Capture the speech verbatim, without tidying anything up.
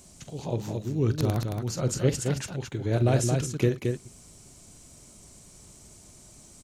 Anspruch auf Ruhetag muss als Rechtsanspruch gewährleistet und gelten.